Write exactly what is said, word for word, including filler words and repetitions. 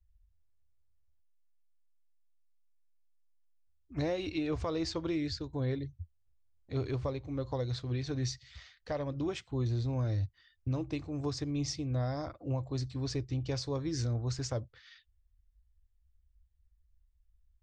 É, e eu falei sobre isso com ele. Eu, eu falei com meu colega sobre isso. Eu disse, caramba, duas coisas. Não é, não tem como você me ensinar uma coisa que você tem, que é a sua visão. Você sabe.